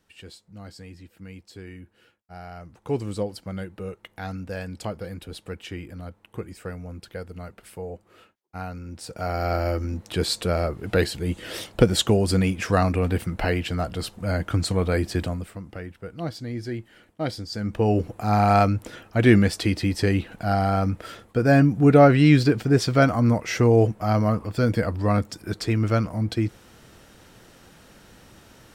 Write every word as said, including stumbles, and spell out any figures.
It's just nice and easy for me to um, record the results in my notebook and then type that into a spreadsheet, and I'd quickly throw one together the night before and um, just uh, basically put the scores in each round on a different page, and that just uh, consolidated on the front page. But nice and easy, nice and simple. Um, I do miss T T T, um, but then would I have used it for this event? I'm not sure. Um, I, I don't think I've run a, a team event on T T T.